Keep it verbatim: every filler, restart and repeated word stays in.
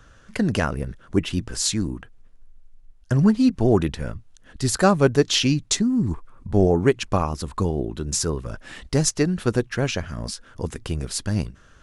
second galleon which he pursued, and when he boarded her, discovered that she too bore rich bars of gold and silver, destined for the treasure house of the King of Spain.